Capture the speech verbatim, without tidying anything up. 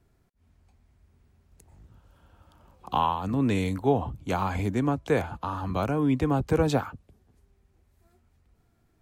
아노 네고 야해데 맞대 안바라 위데 맞더라자.